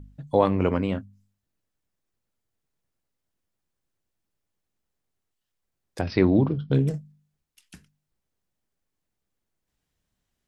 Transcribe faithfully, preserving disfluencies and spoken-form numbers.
o anglomanía. ¿Estás seguro? Soy yo?